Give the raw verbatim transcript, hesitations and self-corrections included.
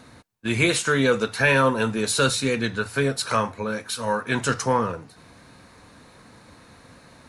The history of the town and the associated defense complex are intertwined.